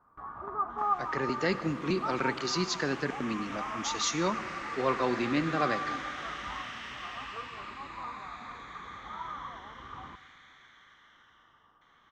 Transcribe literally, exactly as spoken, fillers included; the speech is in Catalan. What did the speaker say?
Acreditar i complir els requisits que determini la concessió o el gaudiment de la beca.